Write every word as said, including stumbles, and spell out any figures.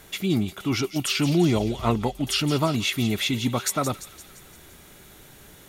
Świni, którzy utrzymują albo utrzymywali świnie w siedzibach stada,